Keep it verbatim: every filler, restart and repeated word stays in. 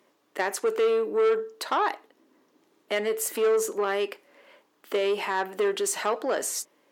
that's what they were taught. And it feels like they have, they're just helpless.